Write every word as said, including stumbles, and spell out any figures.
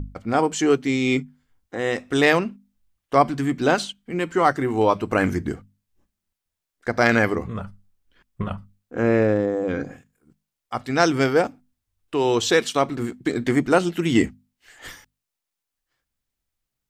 Από την άποψη ότι ε, πλέον το Apple τι βι Plus είναι πιο ακριβό από το Prime Video. Κατά ένα ευρώ. Να. Να. Ε, απ' την άλλη βέβαια το search στο Apple τι βι Plus λειτουργεί.